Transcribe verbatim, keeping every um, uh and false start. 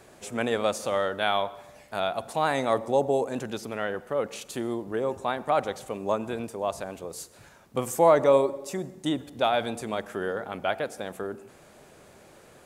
Many of us are now uh, applying our global interdisciplinary approach to real client projects from London to Los Angeles. But before I go too deep dive into my career, I'm back at Stanford.